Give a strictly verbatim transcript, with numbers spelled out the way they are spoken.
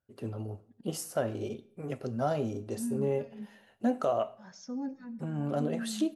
っていうのも一切やっぱないでうん。すね。なんか、あ、そうなんだ。ううん、あの ん。エフシー